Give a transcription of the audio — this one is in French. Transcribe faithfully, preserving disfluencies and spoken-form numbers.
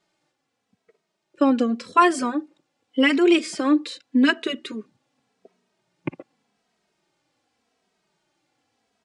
Pendant trois ans, l'adolescente note tout.